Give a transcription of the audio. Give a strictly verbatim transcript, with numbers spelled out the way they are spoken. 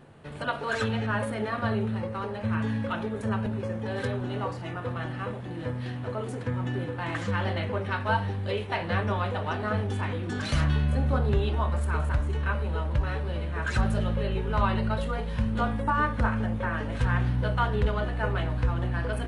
สำหรับตัวนี้นะคะเซน่ามารินแพลงต้นนะคะก่อนที่วุ้นจะรับเป็นพรีเซนเตอร์เนี่ยวุ้นได้ลองใช้มาประมาณ ห้าหก เดือนแล้วก็รู้สึกถึงความเปลี่ยนแปลงนะคะหลายๆคนทักว่าเอ้ยแต่งหน้าน้อยแต่ว่าหน้ายังใสอยู่นะคะซึ่งตัวนี้เหมาะกับสาวสามสิบอัพอย่างเรามากๆเลยนะคะเพราะจะลดเลือนริ้วรอยแล้วก็ช่วยลดฝ้ากระต่างๆนะคะแล้วตอนนี้นวัตกรรมใหม่ของเขานะคะก็จะ